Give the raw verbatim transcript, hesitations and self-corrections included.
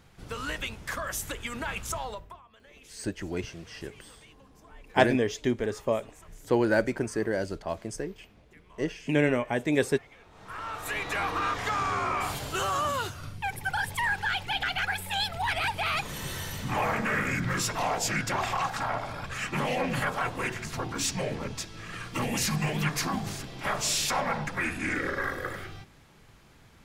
The living curse that unites all abominations. Situationships. I think they're stupid as fuck. So would that be considered as a talking stage? Ish? No, no, no. I think it's a... It's the most terrifying thing I've ever seen! What is it? My name is Ozzy Dahaka. Long have I waited for this moment. Those who know the truth have summoned me here.